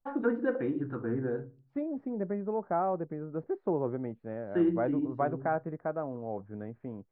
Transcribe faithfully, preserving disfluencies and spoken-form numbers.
Acho que depende também, né? Sim, sim, depende do local, depende das pessoas, obviamente, né? Sim, Vai do, sim, vai do sim. caráter de cada um, óbvio, né? Enfim.